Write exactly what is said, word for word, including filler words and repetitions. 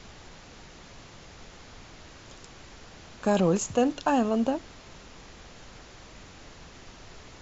король стент айленда